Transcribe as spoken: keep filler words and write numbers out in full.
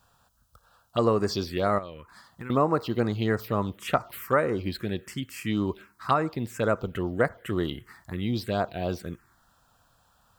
Hello, this is Yarrow. In a moment, you're going to hear from Chuck Frey, who's going to teach you how you can set up a directory and use that as an